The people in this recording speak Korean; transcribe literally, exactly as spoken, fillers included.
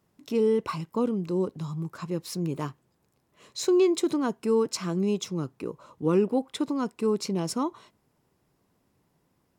길 발걸음도 너무 가볍습니다. 숭인초등학교, 장위중학교, 월곡초등학교 지나서